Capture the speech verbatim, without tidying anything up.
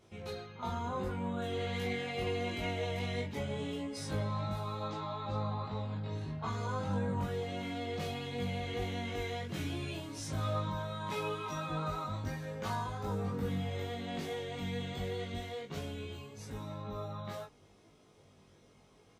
Our wedding song, our wedding song, our wedding song.